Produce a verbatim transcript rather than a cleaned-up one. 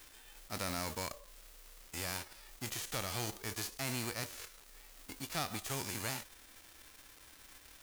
I don't know, but yeah, you just gotta hope if there's any way, you can't be totally wrecked.